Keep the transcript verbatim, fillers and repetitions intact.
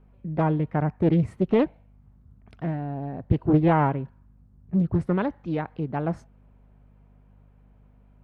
dalle caratteristiche eh, peculiari di questa malattia e dalla